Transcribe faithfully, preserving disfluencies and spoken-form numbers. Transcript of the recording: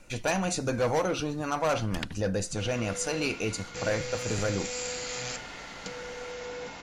Считаем эти договоры жизненно важными для достижения целей этих проектов резолюций.